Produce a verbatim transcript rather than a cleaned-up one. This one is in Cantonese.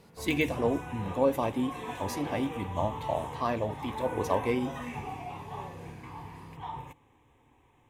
司機大佬唔該快啲，頭先喺元朗唐太路跌咗部手機。